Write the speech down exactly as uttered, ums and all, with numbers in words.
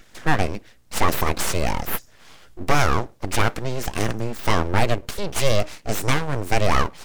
twenty, just like she is. Though, the Japanese anime film rated P G is now on video,